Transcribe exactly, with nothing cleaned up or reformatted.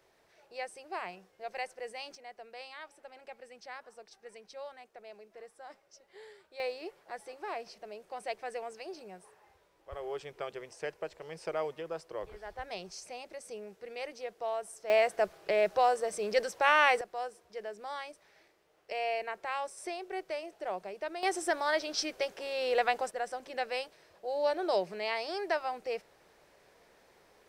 E assim vai. Ele oferece presente, né, também. Ah, você também não quer presentear a pessoa que te presenteou, né, que também é muito interessante. E aí, assim vai. A gente também consegue fazer umas vendinhas. Para hoje, então, dia vinte e sete, praticamente será o dia das trocas. Exatamente. Sempre assim, o primeiro dia pós-festa, é, pós, assim, dia dos pais, após dia das mães, é, Natal, sempre tem troca. E também essa semana a gente tem que levar em consideração que ainda vem o Ano Novo, né? Ainda vão ter